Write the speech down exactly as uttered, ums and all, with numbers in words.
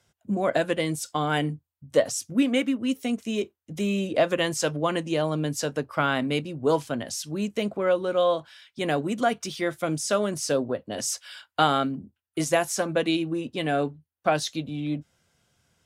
more evidence on this. We maybe we think the the evidence of one of the elements of the crime, maybe willfulness. We think we're a little, you know, we'd like to hear from so-and-so witness. Um, is that somebody we, you know, prosecutor, you